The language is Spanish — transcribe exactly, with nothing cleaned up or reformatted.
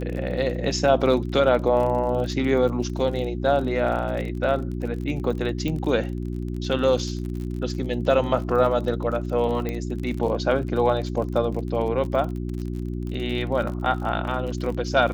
eh, esa productora con Silvio Berlusconi en Italia y tal, Telecinco, Telecinque, son los, los que inventaron más programas del corazón y de este tipo, ¿sabes? Que luego han exportado por toda Europa. Y bueno, a, a, a nuestro pesar,